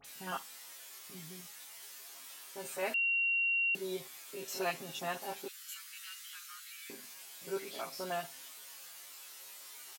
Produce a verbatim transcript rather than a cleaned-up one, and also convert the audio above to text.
Ja. Mhm. Perfekt. Die jetzt vielleicht eine schmerzhafte, wirklich auch so eine